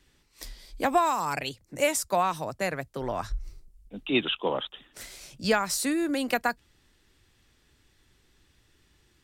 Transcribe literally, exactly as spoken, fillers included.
Ja vaari, Esko Aho, tervetuloa. Kiitos kovasti. Ja syy, minkä takia